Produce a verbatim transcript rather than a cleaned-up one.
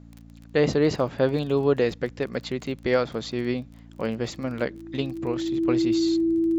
there is A risk of having lower than expected maturity payouts for savings or investment like linked policies